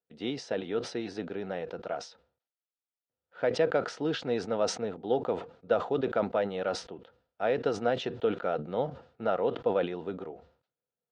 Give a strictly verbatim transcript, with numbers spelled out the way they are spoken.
людей сольется из игры на этот раз. Хотя, как слышно из новостных блоков, доходы компании растут, а это значит только одно – народ повалил в игру.